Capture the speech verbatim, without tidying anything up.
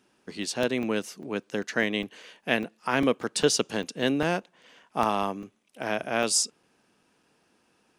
he's heading with, with their training, and I'm a participant in that. Um, as